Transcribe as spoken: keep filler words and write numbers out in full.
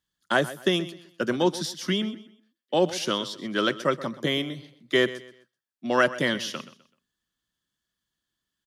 I think that the most extreme options in the electoral campaign get more attention.